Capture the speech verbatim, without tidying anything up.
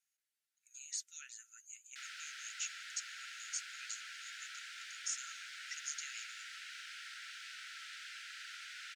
Неиспользование или неудачное оптимальное использование этого потенциала может сдерживать